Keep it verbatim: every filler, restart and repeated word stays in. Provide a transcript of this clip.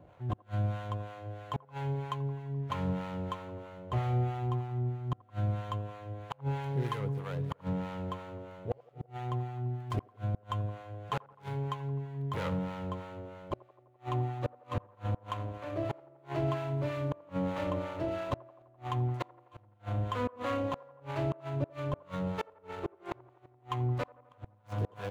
Here we go with the right hand.